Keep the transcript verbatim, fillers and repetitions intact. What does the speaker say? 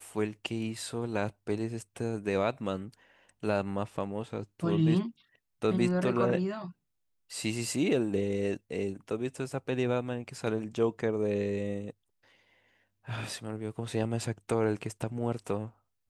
fue el que hizo las pelis estas de Batman, las más famosas. ¿Tú has vis- Oye, tú has menudo visto la de... recorrido. Sí, sí, sí, el de... el- ¿Tú has visto esa peli de Batman en que sale el Joker de... Ah, se me olvidó cómo se llama ese actor, el que está muerto.